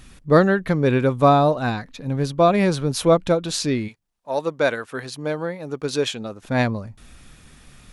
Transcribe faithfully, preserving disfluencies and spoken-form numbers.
Bernard committed a vile act, and if his body has been swept out to sea, all the better for his memory and the position of the family.